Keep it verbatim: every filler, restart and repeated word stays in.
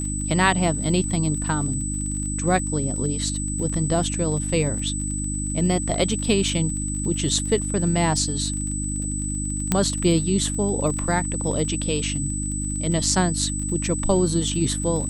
cannot have anything in common, directly at least, with industrial affairs, and that the education which is fit for the masses must be a useful or practical education, in a sense which opposes useful